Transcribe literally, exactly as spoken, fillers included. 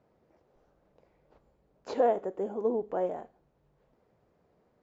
че это ты глупая